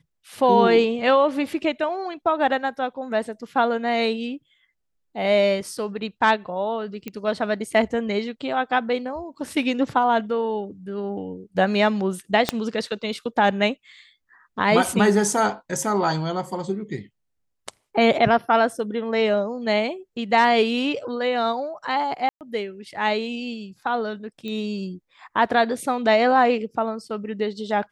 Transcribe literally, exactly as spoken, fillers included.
Foi. Tu, Eu ouvi, fiquei tão empolgada na tua conversa, tu falando aí é, sobre pagode, que tu gostava de sertanejo, que eu acabei não conseguindo falar do, do, da minha música, das músicas que eu tenho escutado, né? Aí mas, sim, mas essa, essa Lion, ela fala sobre o quê? é, ela fala sobre um leão, né? E daí o leão é, é o Deus. Aí falando que a tradução dela, aí falando sobre o Deus de Jacó.